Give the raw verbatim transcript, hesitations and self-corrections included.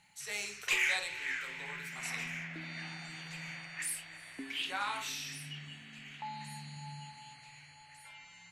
Say prophetically, the Lord is my Savior. Josh